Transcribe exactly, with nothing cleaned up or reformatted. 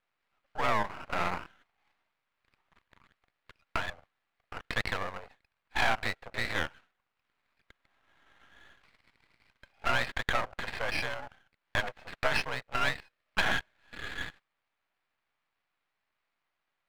Well, uh, I'm particularly happy to be here. Nice to come to session, and it's especially nice